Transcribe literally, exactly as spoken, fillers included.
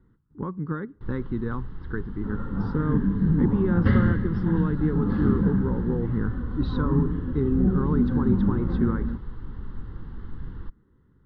Welcome, Craig. Thank you, Dale. It's great to be here. So maybe uh, start out, give us a little idea what's your overall role here. So in early twenty twenty-two, I